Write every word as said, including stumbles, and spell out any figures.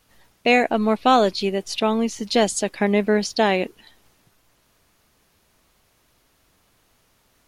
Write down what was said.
Bear a morphology that strongly suggests a carnivorous diet.